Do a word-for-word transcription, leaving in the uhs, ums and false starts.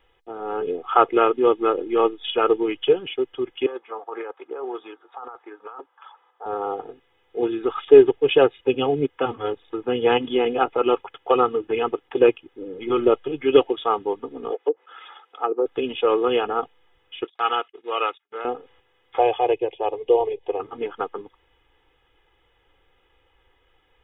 xatlarni yozishlari bo'yicha shu Turkiya Jumhuriyatiga o'zingizni san'atingiz bilan o'zingizni hissangizni qo'shasiz degan umiddamiz. Sizdan yangi-yangi asarlar kutib qolamiz degan bir tilak yo'llabdi. Juda xursand bo'ldim buni o'qib. Albatta inshaalloh yana shu san'at borasida sa'y harakatlarimni davom ettiraman, mehnatimni.